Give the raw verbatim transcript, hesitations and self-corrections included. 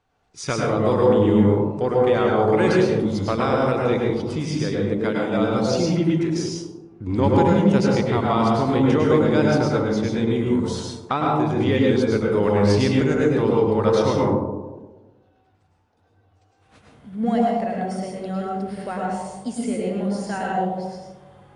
Salvador mío, porque aborreces tus palabras de justicia y de caridad sin límites. No permitas que jamás tome yo venganza de mis enemigos, antes bien les perdone siempre de todo corazón. Muéstranos, Señor, tu faz y seremos salvos.